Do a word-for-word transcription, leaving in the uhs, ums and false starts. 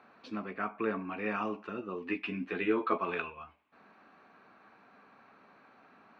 És navegable amb marea alta del dic interior cap a l'Elba.